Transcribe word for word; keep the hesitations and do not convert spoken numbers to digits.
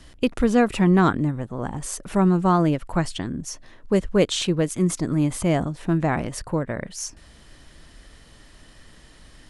It preserved her not, nevertheless, from a volley of questions, with which she was instantly assailed from various quarters.